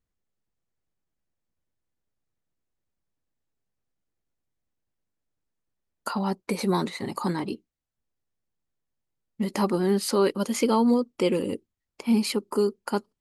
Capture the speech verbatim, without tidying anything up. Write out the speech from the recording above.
変わってしまうんですよね、かなり。で多分、そう、私が思ってる転職活